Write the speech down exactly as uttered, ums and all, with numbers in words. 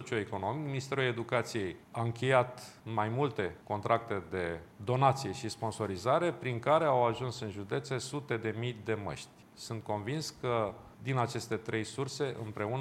socioeconomic. Ministerul Educației a încheiat mai multe contracte de donație și sponsorizare, prin care au ajuns în județe sute de mii de măști. Sunt convins că din aceste trei surse, împreună,